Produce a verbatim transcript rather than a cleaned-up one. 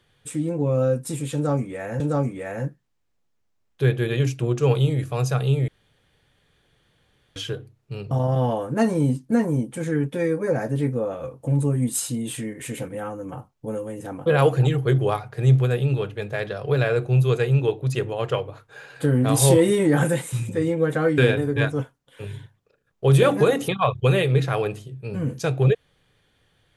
去英国继续深造语言，深造语言。对对对，就是读这种英语方向，英语是，嗯。哦，那你那你就是对未来的这个工作预期是是什么样的吗？我能问一下吗？未来我肯定是回国啊，肯定不会在英国这边待着。未来的工作在英国估计也不好找吧。就是你然后，学英语，然后在在嗯，英国找语言对对啊，类的工作。嗯，我觉对，那得国内挺好的，国内没啥问题。嗯，嗯。像国内。